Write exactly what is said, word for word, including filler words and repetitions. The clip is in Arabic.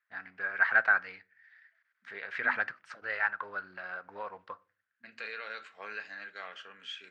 يعني برحلات عادية، في في إمم. رحلات اقتصادية يعني جوّه ال جوّه أوروبا. أنت إيه رأيك في حوار إن إحنا نرجع على شرم الشيخ؟